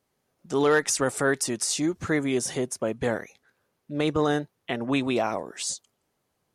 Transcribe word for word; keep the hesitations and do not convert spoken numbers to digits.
The lyrics refer to two previous hits by Berry, "Maybellene" and "Wee Wee Hours".